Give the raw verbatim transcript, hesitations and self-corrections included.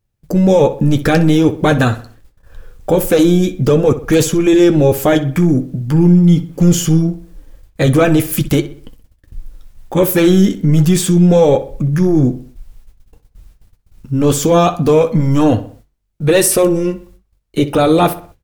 Kumo nikane okpadan kɔfɛi dɔmɔ kuɛsulele mɔfaju bluni kunsu ɛjuane fite kɔfɛi midisu mɔ ju nɔsua dɔ nyon blɛsɔnu eklala